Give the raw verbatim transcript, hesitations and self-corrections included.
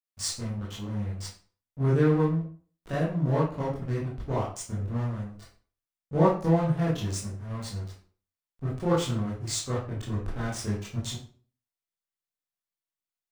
Spanish lands, where there were then more cultivated plots than blind, more thorn hedges than houses. Unfortunately, he struck into a passage which